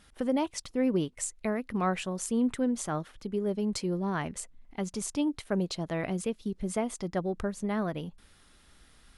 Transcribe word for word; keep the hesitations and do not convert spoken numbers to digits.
For the next three weeks, Eric Marshall seemed to himself to be living two lives, as distinct from each other as if he possessed a double personality.